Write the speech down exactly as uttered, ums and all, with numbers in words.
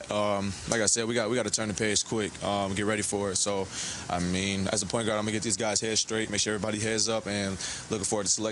Um, like I said, we got we got to turn the page quick, um, get ready for it. So, I mean, as a point guard, I'm going to get these guys' heads straight, make sure everybody heads up, and looking forward to select.